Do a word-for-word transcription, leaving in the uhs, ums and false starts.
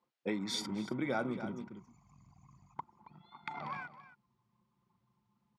É isso. Muito obrigado, meu querido.